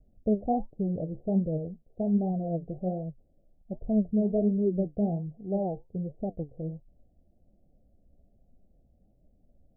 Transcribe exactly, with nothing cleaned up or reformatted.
Their costume of a Sunday, some manner of the hair, at times nobody knew but them, lost in the sepulchre.